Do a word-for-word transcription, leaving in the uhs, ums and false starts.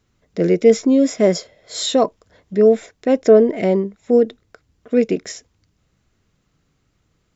the latest news has shocked both patrons and food critics